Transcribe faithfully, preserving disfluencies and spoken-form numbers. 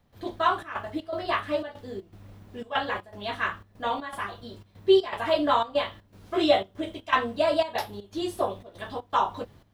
ถูกต้องค่ะแต่พี่ก็ไม่อยากให้วันอื่นหรือวันหลังจากนี้ค่ะน้องมาสายอีกพี่อยากจะให้น้องเนี่ยเปลี่ยนพฤติกรรมแย่ๆแบบนี้ที่ส่งผลกระทบต่อคน